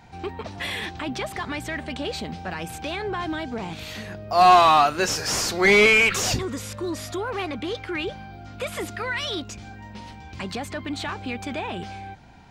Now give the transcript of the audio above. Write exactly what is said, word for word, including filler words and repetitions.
I just got my certification, but I stand by my bread. Oh, this is sweet. I didn't know the school store ran a bakery. This is great. I just opened shop here today.